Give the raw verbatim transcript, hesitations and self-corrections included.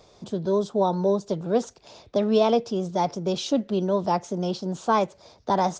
to those who are most at risk. The reality is that there should be no vaccination sites that are